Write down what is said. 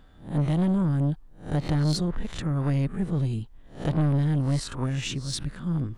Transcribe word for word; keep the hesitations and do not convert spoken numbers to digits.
and then anon that damsel picked her away privily, that no man wist where she was become.